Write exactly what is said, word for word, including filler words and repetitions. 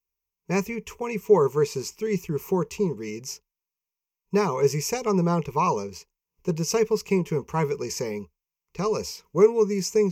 Matthew twenty-four verses three through fourteen reads, Now as he sat on the Mount of Olives, the disciples came to him privately, saying, Tell us, when will these things